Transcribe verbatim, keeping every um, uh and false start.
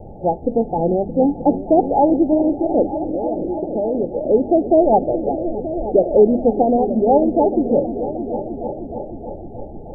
flexible financing, accept eligible insurance. Okay, with the H S A epic, get eighty percent off your entire kit.